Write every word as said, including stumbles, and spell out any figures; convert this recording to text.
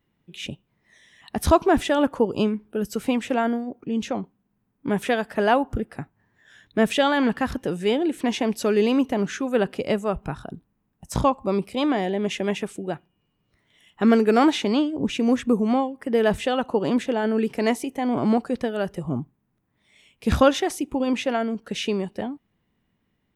רגשי. הצחוק מאפשר לקוראים ולצופים שלנו לנשום. מאפשר הקלה ופריקה. מאפשר להם לקחת אוויר לפני שהם צוללים איתנו שוב אל הכאב או הפחד. הצחוק במקרים האלה משמש הפוגה. המנגנון השני הוא שימוש בהומור כדי לאפשר לקוראים שלנו להיכנס איתנו עמוק יותר אל התהום. ככל שהסיפורים שלנו קשים יותר,